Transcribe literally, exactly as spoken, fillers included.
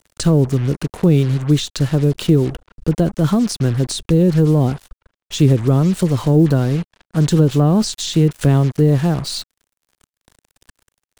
told them that the queen had wished to have her killed, but that the huntsman had spared her life. She had run for the whole day, until at last she had found their house.